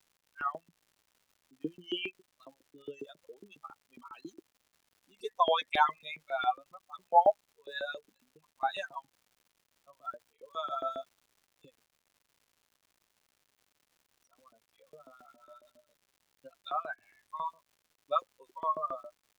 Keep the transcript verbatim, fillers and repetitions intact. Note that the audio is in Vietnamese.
Không, đương nhiên là một người ở tuổi mười bảy với cái tôi cao ngang là lên mét tám mươi mốt tôi quyết định tôi mặc váy không? Xong rồi kiểu uh, xong rồi kiểu uh, đó là có lớp tôi có uh,